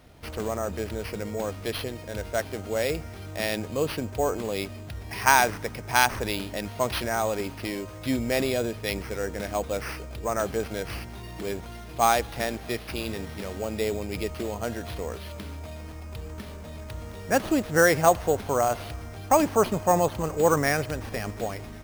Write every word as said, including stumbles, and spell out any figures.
to run our business in a more efficient and effective way, and most importantly, has the capacity and functionality to do many other things that are going to help us run our business with five, ten, fifteen, and you know, one day when we get to one hundred stores. NetSuite's very helpful for us, probably first and foremost from an order management standpoint.